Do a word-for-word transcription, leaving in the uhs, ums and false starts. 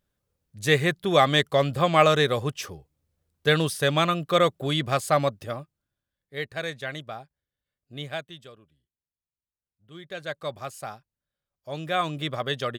ଯେହେତୁ ଆମେ କନ୍ଧମାଳରେ ରହୁଛୁ, ତେଣୁ ସେମାନଙ୍କର କୁଇ ଭାଷା ମଧ୍ୟ ଏଠାରେ ଜାଣିବା ନିହାତି ଜରୁରୀ । ଦୁଇଟାଯାକ ଭାଷା ଅଙ୍ଗାଅଙ୍ଗୀ ଭାବେ ଜଡ଼ିତ ।